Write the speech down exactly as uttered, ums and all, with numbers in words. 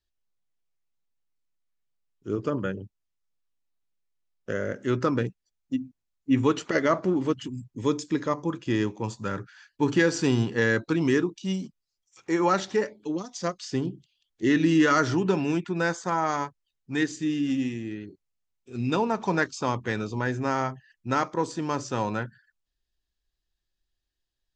Eu também. É, eu também. E, e vou te pegar por, vou te, vou te explicar por que eu considero. Porque, assim, é, primeiro que eu acho que é, o WhatsApp, sim, ele ajuda muito nessa, nesse, não na conexão apenas, mas na, na aproximação, né?